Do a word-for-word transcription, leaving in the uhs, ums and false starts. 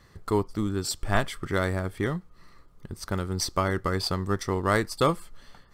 go through this patch which I have here. It's kind of inspired by some virtual riot stuff.